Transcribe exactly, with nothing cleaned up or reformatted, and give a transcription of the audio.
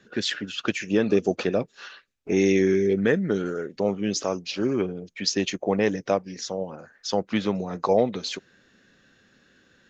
que ce que ce que tu viens d'évoquer là. Et euh, même euh, dans une salle de jeu, euh, tu sais, tu connais, les tables, ils sont, euh, sont plus ou moins grandes,